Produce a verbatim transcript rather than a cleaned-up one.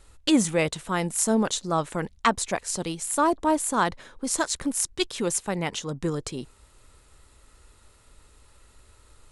is rare to find so much love for an abstract study side by side with such conspicuous financial ability.